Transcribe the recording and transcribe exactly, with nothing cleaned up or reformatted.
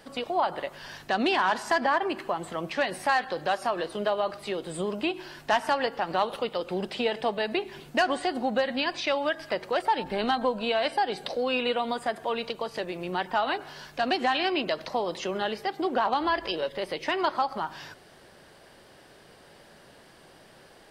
იყო ადრე და მე არსად არ მithქვამს რომ ჩვენ საერთოდ დასავლეთს უნდა ვაქციოთ ზურგი, დასავლეთთან გავწყვიტოთ ურთიერთობები და რუსეთს გუბერნიად შეუვერთ თეთქო. ეს არის დემაგოგია, ეს არის ტყუილი, რომელსაც პოლიტიკოსები მიმართავენ და მე ძალიან მინდა გთხოვოთ ჟურნალისტებს, ნუ გავამარტივებთ ესე ჩვენმა ხალხმა